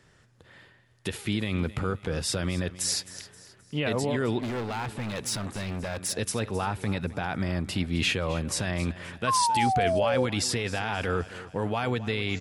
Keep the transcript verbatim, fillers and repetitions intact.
defeating the purpose. I mean, it's yeah, it's, well, you're you're laughing at something that's it's like laughing at the Batman T V show and saying that's stupid. Why would he say that, or or why would they